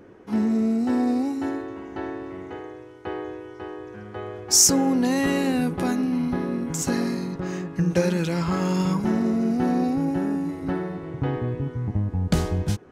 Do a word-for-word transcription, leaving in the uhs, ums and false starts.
सूनेपन से डर रहा हूँ।